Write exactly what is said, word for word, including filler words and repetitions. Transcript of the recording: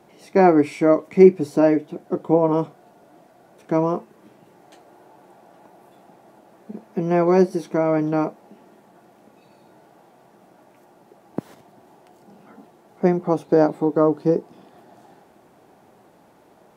Let's go over a shot. Keeper saved a corner to come up. And now where's this guy end up? I think possibly out for a goal kick.